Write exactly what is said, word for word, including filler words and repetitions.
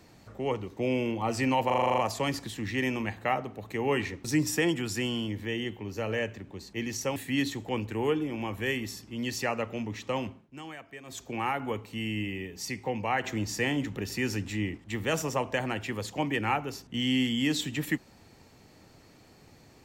acordo com as inovações que surgirem no mercado, porque hoje os incêndios em veículos elétricos, eles são difícil o controle. Uma vez iniciada a combustão, não é apenas com água que se combate o incêndio, precisa de diversas alternativas combinadas, e isso dificulta